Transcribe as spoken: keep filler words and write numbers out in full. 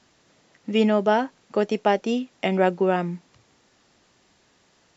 Vinoba Gottipati and Raghuram